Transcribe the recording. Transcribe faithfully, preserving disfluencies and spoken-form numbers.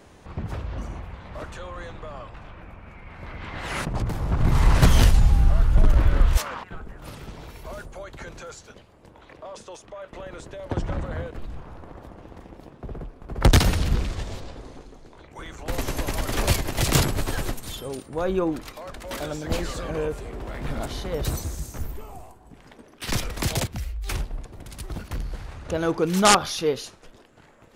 Artillery inbound. Hardpoint identified. Hardpoint contested. Hostile spy plane established overhead. We've lost the hardpoint. So while you eliminate uh, assist. Ik ken ook een narcist.